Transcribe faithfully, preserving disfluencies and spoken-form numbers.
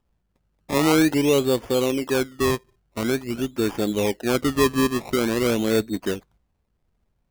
اما این گروه از افسران جدید و همه وجود داشتند و حکومت جدید روسیه آنها را حمایت میکرد.